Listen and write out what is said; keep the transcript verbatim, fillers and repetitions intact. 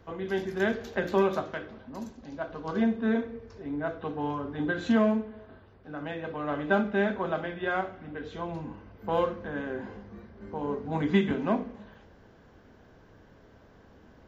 dos mil veintitrés en todos los aspectos, ¿no? En gasto corriente, en gasto por, de inversión, en la media por habitante o en la media de inversión por, eh, por municipios, ¿no?